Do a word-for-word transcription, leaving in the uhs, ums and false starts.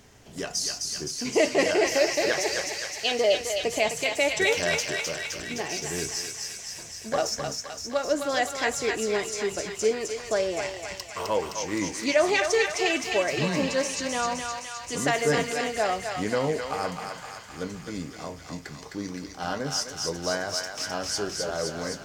Yes. Yes. Yes. Yes. Yes. Yes. Yes. And it's the Casket Factory? The Casket Factory. Nice. It is. What, what, what was the last concert you went to but didn't play at? Oh, geez. You don't have to have paid for it. You can just, you know, decide when you're going to go. You know, um, let me be, I'll be completely honest. The last concert that I went